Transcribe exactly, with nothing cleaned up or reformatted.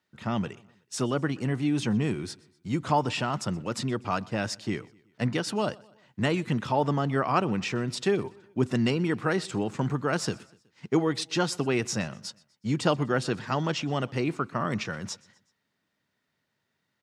Comedy, celebrity interviews, or news, you call the shots on what's in your podcast queue. And guess what? Now you can call them on your auto insurance too, with the Name Your Price tool from Progressive. It works just the way it sounds. You tell Progressive how much you want to pay for car insurance,